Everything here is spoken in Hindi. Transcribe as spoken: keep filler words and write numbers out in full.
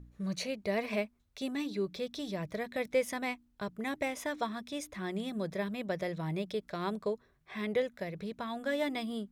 मुझे डर है कि मैं यू.के. की यात्रा करते समय अपना पैसा वहाँ की स्थानीय मुद्रा में बदलवाने के काम को हैंडल कर भी पाऊँगा या नहीं।